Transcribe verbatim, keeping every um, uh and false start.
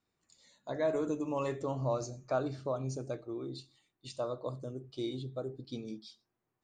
A garota do moletom rosa, Califórnia e Santa Cruz, estava cortando queijo para o piquenique.